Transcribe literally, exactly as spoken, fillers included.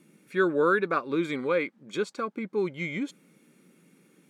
If you're worried about losing weight, just tell people you used to.